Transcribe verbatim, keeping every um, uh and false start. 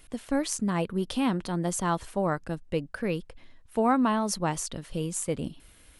The first night we camped on the South Fork of Big Creek, four miles west of Hays City.